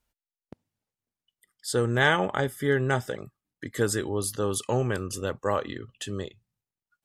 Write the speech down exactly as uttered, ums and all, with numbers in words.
So now I fear nothing, because it was those omens that brought you to me.